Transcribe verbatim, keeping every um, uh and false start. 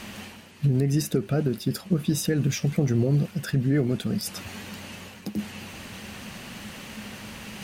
Il n'existe pas de titre officiel de champion du monde attribué aux motoristes.